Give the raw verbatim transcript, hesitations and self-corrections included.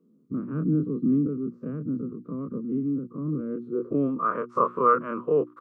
My happiness was mingled with sadness at the thought of leaving the comrades with whom I had suffered and hoped.